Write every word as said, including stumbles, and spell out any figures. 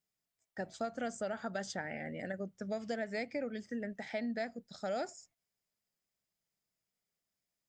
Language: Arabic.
كانت فترة الصراحة بشعة، يعني أنا كنت بفضل أذاكر وليلة الامتحان ده كنت خلاص.